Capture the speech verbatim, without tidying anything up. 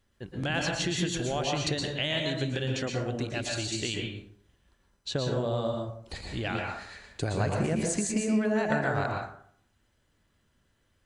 Massachusetts, Washington, and even been in trouble with the F C C. So, uh, yeah. Do I like the F C C over that or not?